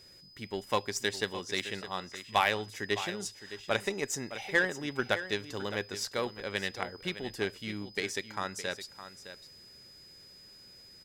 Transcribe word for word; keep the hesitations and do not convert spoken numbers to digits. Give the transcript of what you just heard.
people focus their civilization on vile traditions, but I think it's inherently reductive to limit the scope of an entire people to a few basic concepts